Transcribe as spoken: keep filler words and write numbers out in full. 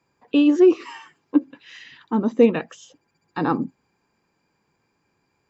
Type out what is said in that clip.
easy. I'm a phoenix, and I'm